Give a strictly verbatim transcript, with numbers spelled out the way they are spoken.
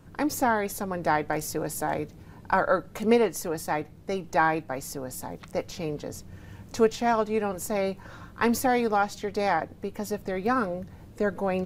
I'm sorry someone died by suicide or, or committed suicide. They died by suicide. That changes. To a child, you don't say, I'm sorry you lost your dad, because if they're young, they're going